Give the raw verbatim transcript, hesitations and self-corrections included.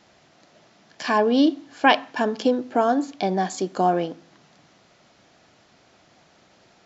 Curry Fried Pumpkin Prawns and Nasi Goreng